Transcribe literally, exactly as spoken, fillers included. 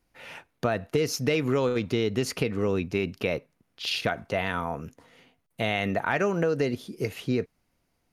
But this, they really did, this kid really did get shut down. And I don't know that he, if he